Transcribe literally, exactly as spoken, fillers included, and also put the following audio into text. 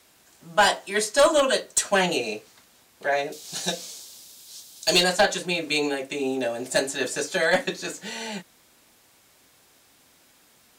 but you're still a little bit twangy, right? I mean, that's not just me being like the, you know, insensitive sister. It's just...